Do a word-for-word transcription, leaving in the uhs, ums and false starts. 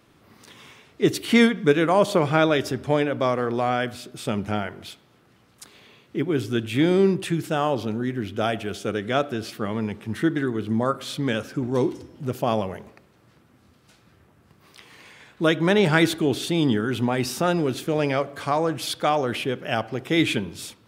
It's cute, but it also highlights a point about our lives sometimes. It was the June two thousand Reader's Digest that I got this from, and the contributor was Mark Smith, who wrote the following. Like many high school seniors, my son was filling out college scholarship applications.